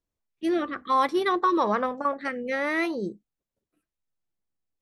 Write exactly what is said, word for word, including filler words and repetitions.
ที่เราทำอ๋อที่น้องต้องบอกว่าน้องต้องทานง่าย